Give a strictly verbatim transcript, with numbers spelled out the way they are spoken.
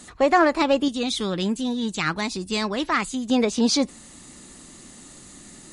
回到了台北地检署林静义检察官时间，违法吸金的刑事